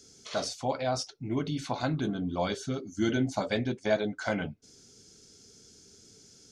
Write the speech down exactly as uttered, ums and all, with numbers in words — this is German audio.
dass vorerst nur die vorhandenen Läufe würden verwendet werden können.